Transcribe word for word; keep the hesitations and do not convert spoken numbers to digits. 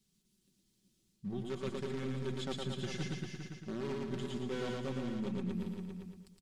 Бул жака келгенимде чачым түшүп, оор бир жылдай абдан оңдодум.